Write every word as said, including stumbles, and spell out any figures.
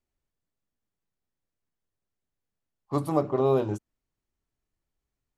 Justo me acuerdo del